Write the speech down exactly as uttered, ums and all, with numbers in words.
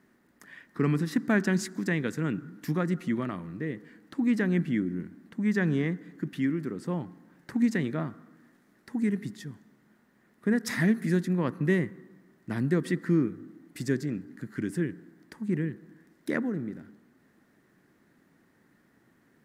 그러면서 십팔 장 십구 장에 가서는 두 가지 비유가 나오는데 토기장의 비유를 토기장이의 그 비유를 들어서 토기장이가 토기를 빚죠. 근데 잘 빚어진 것 같은데 난데없이 그 빚어진 그 그릇을 토기를 깨버립니다.